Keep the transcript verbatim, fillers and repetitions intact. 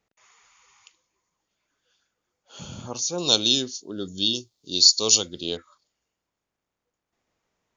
Арсен Алиев: у любви есть тоже грех.